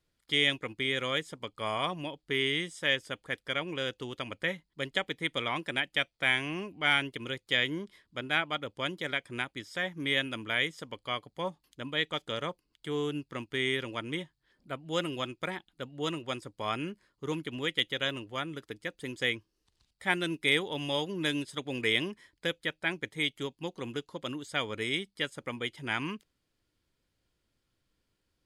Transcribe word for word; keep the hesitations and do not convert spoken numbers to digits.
ជាងbảy trămសិប្បករមកពីสี่สิบខេត្តក្រុងលើទូទាំងប្រទេសបញ្ចប់ពិធីប្រឡងគណៈចាត់តាំងបានជំរើសចេញបណ្ដាបទប្រព័ន្ធជាលក្ខណៈពិសេសមានតម្លៃសិប្បករខ្ពស់ដើម្បីកត់គោរពជូន7រង្វាន់មាស14រង្វាន់ប្រាក់14រង្វាន់សប៉ុនរួមជាមួយជាច្រើនរង្វាន់លើកទឹកចិត្តផ្សេងៗខាននិនកេវអមងនិងស្រុកពងរៀងទើបចាត់តាំងពិធីជួបមុខរំលឹកខួបអនុស្សាវរីយ៍เจ็ดสิบแปดឆ្នាំ